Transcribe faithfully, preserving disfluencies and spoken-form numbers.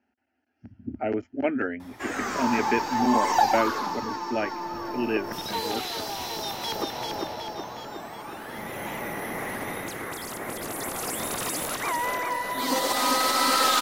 I was wondering if you could tell me a bit more about what it's like to live and work there.